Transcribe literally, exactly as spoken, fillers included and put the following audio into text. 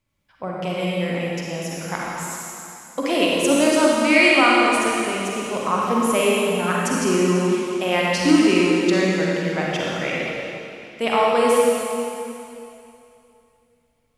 or getting your ideas across. Okay, so there's a very long list of things people often say not to do and to do during Mercury retrograde. They always